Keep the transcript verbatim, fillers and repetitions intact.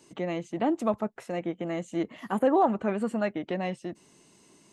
いけないし、ランチもパックしなきゃいけないし、朝ごはんも食べさせなきゃいけないし。